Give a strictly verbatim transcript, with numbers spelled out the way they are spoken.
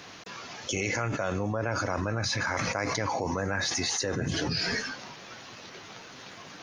και είχαν τα νούμερα γραμμένα σε χαρτάκια χωμένα στις τσέπες τους.